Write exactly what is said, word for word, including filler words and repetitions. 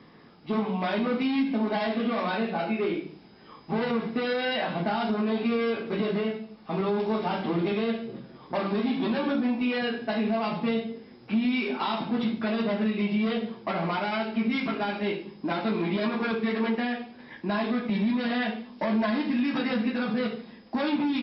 जो माइनॉरिटी समुदाय के जो हमारे साथी थे वो उससे हताश होने की वजह से हम लोगों को साथ छोड़ के गए। और मेरी विनम्र विनती है तारिक साहब आपसे कि आप कुछ कड़े फैसले लीजिए और हमारा किसी प्रकार से ना तो मीडिया में कोई स्टेटमेंट है, ना ही कोई टीवी में है और ना ही दिल्ली प्रदेश की तरफ से कोई भी